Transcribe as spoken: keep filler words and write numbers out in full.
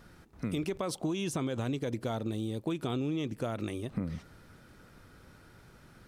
इनके पास कोई संवैधानिक अधिकार नहीं है, कोई कानूनी अधिकार नहीं है।